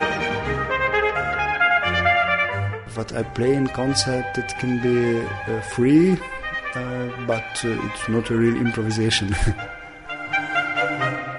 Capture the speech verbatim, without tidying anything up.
What I play in concert, it can be uh, free, uh, but uh, it's not a real improvisation.